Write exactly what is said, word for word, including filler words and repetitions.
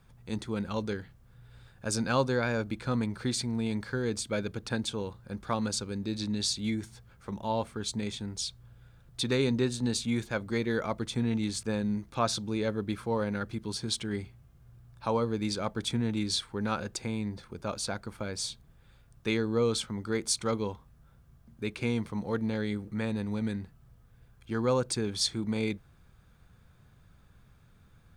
into an elder. As an elder, I have become increasingly encouraged by the potential and promise of Indigenous youth from all First Nations. Today, Indigenous youth have greater opportunities than possibly ever before in our people's history. However, these opportunities were not attained without sacrifice. They arose from great struggle. They came from ordinary men and women, your relatives who made